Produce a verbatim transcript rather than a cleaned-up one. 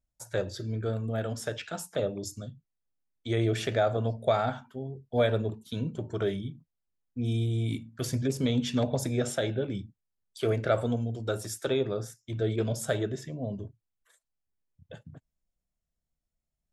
castelos, se não me engano, eram sete castelos, né? E aí eu chegava no quarto, ou era no quinto, por aí, e eu simplesmente não conseguia sair dali. Que eu entrava no mundo das estrelas, e daí eu não saía desse mundo.